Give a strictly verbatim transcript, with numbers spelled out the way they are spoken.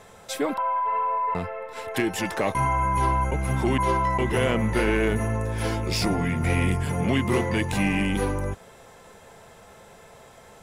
Świąt... Ty brzydka chuj do gęby, żuj mi mój brudny kij.